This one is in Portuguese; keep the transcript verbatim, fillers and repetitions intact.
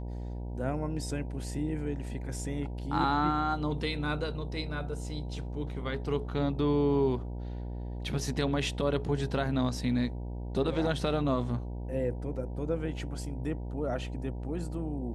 Dá uma missão impossível, ele fica sem equipe. Ah, não tem nada, não tem nada assim, tipo, que vai trocando. Tipo assim, tem uma história por detrás, não, assim, né? Toda é. vez é uma história nova. É, toda, toda vez, tipo assim, depois. Acho que depois do.